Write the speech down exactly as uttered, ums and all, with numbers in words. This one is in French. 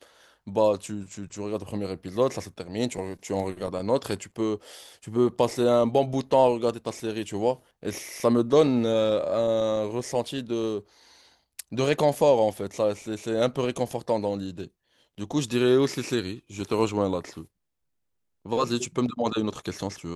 Bah, tu, tu, tu regardes le premier épisode, ça se termine, tu, re- tu en regardes un autre et tu peux, tu peux passer un bon bout de temps à regarder ta série, tu vois. Et ça me donne euh, un ressenti de, de réconfort, en fait. Ça, c'est, c'est un peu réconfortant dans l'idée. Du coup, je dirais aussi série. Je te rejoins là-dessus. Vas-y, tu peux me demander une autre question si tu veux.